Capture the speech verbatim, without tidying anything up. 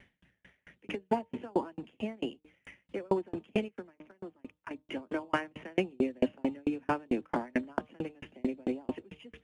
because that's so uncanny. It was uncanny for my friend was like, I don't know why I'm sending you this. I know you have a new car, and I'm not sending this to anybody else. It was just